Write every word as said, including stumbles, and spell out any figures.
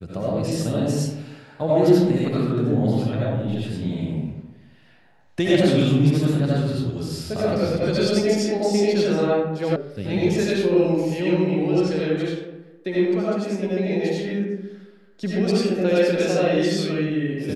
Totalmente, mas ao mesmo tempo aquilo demonstra realmente assim. Tem atitudes ruins, mas tem atitudes boas. Sabe? As pessoas têm que se conscientizar de um. Nem que seja por um filme, música, eu vejo. Tem muito artista independente que, que busca tentar expressar isso e